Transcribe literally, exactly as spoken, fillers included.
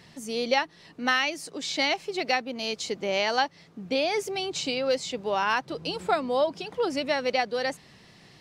Brasília, mas o chefe de gabinete dela desmentiu este boato, informou que inclusive a vereadora